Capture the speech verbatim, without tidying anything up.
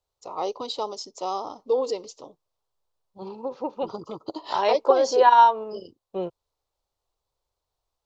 진짜 아이콘 시험은 진짜 너무 재밌어. 아이콘 아이콘 시 시험 음. 음.